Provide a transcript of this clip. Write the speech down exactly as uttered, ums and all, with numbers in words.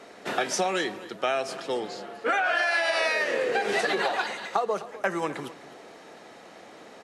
I'm sorry, the bars are closed. Hooray! How about everyone comes...